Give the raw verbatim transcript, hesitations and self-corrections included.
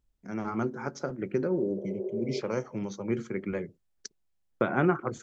انا عملت حادثه قبل كده وبيركبوا لي شرايح ومسامير في رجلي. فانا حرفيا